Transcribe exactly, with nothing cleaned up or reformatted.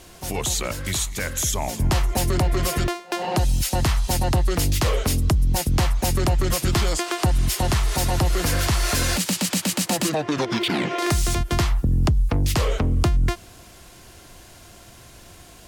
Força Stetson.